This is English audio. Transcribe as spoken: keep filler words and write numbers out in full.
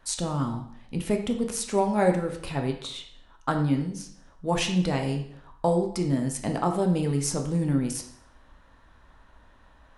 Style: infected with strong odour of cabbage, onions, washing day, old dinners and other mealy sublunaries.